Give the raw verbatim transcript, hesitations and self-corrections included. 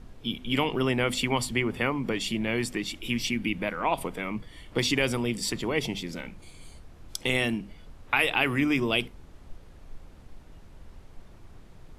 you, you don't really know if she wants to be with him, but she knows that she, he, she would be better off with him, but she doesn't leave the situation she's in. And I, I really like